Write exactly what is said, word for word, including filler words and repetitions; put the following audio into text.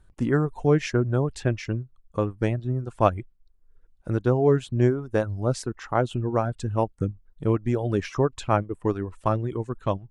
The Iroquois showed no intention of abandoning the fight, and the Delawares knew that unless their tribesmen arrived to help them, it would be only a short time before they were finally overcome